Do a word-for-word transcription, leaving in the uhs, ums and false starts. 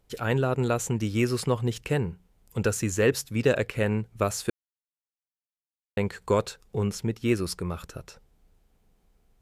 einladen lassen, die Jesus noch nicht kennen, und dass sie selbst wiedererkennen, was für ein Geschenk Gott uns mit Jesus gemacht hat.